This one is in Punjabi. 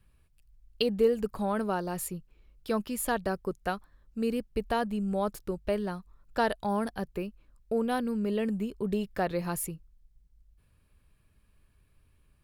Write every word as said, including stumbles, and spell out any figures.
ਇਹ ਦਿਲ ਦੁਖਾਉਣ ਵਾਲਾ ਸੀ ਕਿਉਂਕਿ ਸਾਡਾ ਕੁੱਤਾ ਮੇਰੇ ਪਿਤਾ ਦੀ ਮੌਤ ਤੋਂ ਪਹਿਲਾਂ ਘਰ ਆਉਣ ਅਤੇ ਉਨ੍ਹਾਂ ਨੂੰ ਮਿਲਣ ਦੀ ਉਡੀਕ ਕਰ ਰਿਹਾ ਸੀ।